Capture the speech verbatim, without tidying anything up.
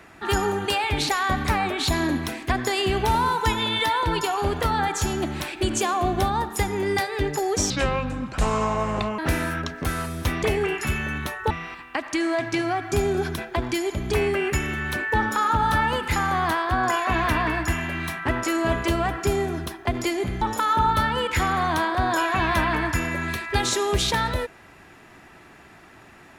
榴莲沙滩上，他对我温柔有多情，你叫我怎能不想他 ？Do I do I do I do I do do， 我好爱他。I do I do I do I do， 我好爱他。那树上。